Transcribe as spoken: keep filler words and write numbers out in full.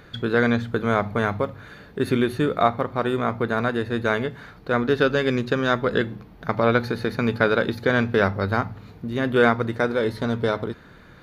इस पे जाएगा, नेक्स्ट पेज में आपको यहाँ पर एक्सक्लूसिव ऑफर फॉर यू में आपको जाना। जैसे जाएंगे तो आप देख सकते हैं कि नीचे में आपको एक यहाँ पर अलग से सेक्शन दिखाई दे रहा है स्कैन एंड पे ऑफर, जहाँ जी हाँ जो यहाँ पर दिखाई दे रहा है स्कैन एंड पे ऑफर।